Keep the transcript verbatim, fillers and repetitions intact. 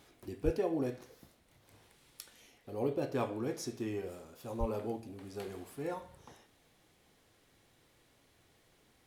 des pâtés à roulettes. Alors le pâté à roulettes, c'était euh, Fernand Labro qui nous les avait offerts.